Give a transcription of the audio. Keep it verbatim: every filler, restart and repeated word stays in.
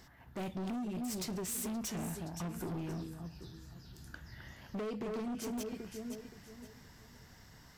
that leads to the center of the wheel. They begin to